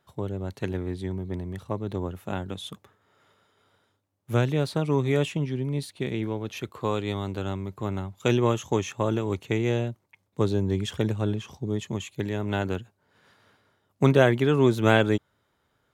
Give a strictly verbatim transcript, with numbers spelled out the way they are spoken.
خوره و تلویزیون میبینه میخوابه، دوباره فردا صبح. ولی اصلا روحیه‌اش اینجوری نیست که ای بابا چه کاری من دارم میکنم. خیلی باهاش خوشحاله، اوکیه، با زندگیش خیلی حالش خوبه، هیچ مشکلی هم نداره. اون درگیر روزمره